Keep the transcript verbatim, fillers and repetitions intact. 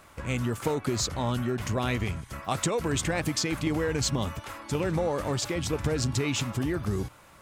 and your focus on your driving. October is Traffic Safety Awareness Month. To learn more or schedule a presentation for your group,